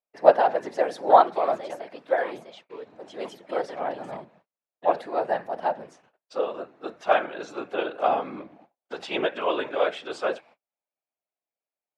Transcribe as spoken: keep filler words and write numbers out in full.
what happens if there is one volunteer, like a very motivated person, or I don't know, or two of them? What happens? So the, the time is that the um, the team at Duolingo actually decides